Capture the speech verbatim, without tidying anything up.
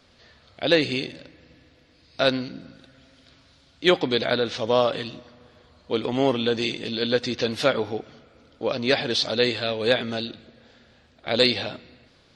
عليه أن يقبل على الفضائل والأمور الذي التي تنفعه، وأن يحرص عليها ويعمل عليها.